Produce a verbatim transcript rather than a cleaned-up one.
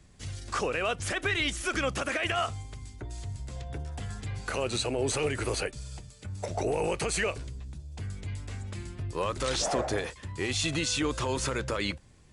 これはツェペリ一族の戦いだ。カーズ様、お下がりください。ここは私が。私とてエシディシを倒された一